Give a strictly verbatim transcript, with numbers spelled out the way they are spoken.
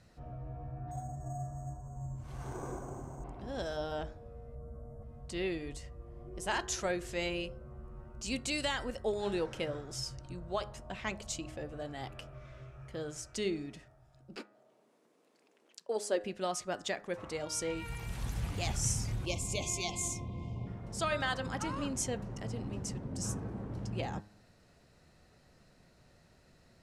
Ugh. Dude. Is that a trophy? Do you do that with all your kills? You wipe a handkerchief over their neck? Because, dude. Also, people ask about the Jack Ripper D L C. Yes. Yes, yes, yes. Sorry, madam. I didn't mean to... I didn't mean to just... Yeah.